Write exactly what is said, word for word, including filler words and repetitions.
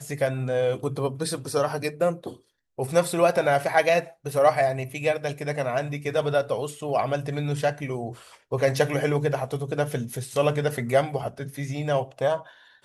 بس كان كنت بتبسط بصراحة جدا. وفي نفس الوقت انا في حاجات بصراحة، يعني في جردل كده كان عندي كده بدأت اقصه وعملت منه شكل و... وكان شكله حلو كده، حطيته كده في ال- في الصالة كده في الجنب، وحطيت فيه زينة وبتاع.